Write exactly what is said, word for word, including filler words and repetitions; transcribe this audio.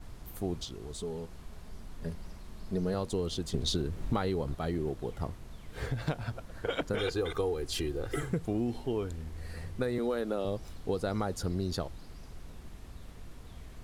复职，我说，哎、欸，你们要做的事情是卖一碗白玉萝卜汤，真的是有够委屈的。不会，那因为呢，我在卖陈命小。